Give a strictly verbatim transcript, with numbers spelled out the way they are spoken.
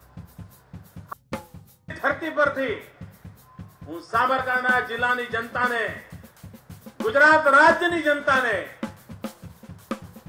ધરતી પરથી હું સાબરકાંઠા જિલ્લાની જનતાને, ગુજરાત રાજ્યની જનતાને